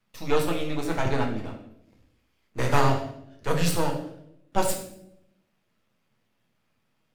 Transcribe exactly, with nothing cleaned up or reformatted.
두 여성이 있는 것을 발견합니다. 내가 여기서 벗